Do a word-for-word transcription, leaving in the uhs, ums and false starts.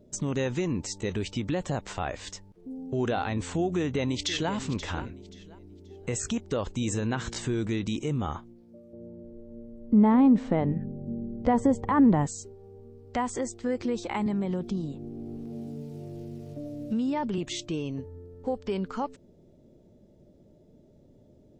nur der Wind, der durch die Blätter pfeift. Oder ein Vogel, der nicht schlafen kann. Es gibt doch diese Nachtvögel, die immer... Nein, Finn. Das ist anders. Das ist wirklich eine Melodie. Mia blieb stehen, hob den Kopf